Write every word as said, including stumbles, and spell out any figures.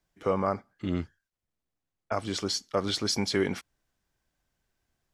per man. Mm. I've just listened. I've just listened to it in